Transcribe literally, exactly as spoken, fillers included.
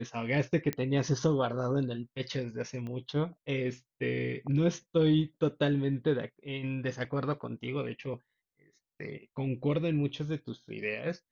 desahogaste, que tenías eso guardado en el pecho desde hace mucho. Este, no estoy totalmente de ac- en desacuerdo contigo, de hecho, este, concuerdo en muchas de tus ideas.